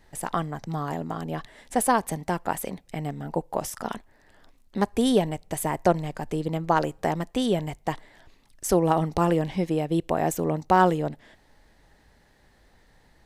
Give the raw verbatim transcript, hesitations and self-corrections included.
sä annat maailmaan ja sä saat sen takaisin enemmän kuin koskaan. Mä tiedän, että sä et ole negatiivinen valittaja. Mä tiedän, että sulla on paljon hyviä vipoja, sulla on paljon